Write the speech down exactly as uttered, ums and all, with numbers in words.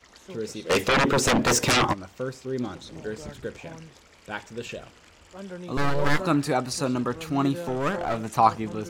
to receive a thirty percent discount on the first three months of your subscription. Back to the show. Hello and welcome to episode number twenty-four of the Talking Blues